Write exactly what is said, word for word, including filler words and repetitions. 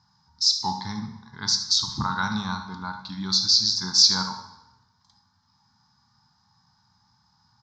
Spokane es sufragánea de la Arquidiócesis de Seattle.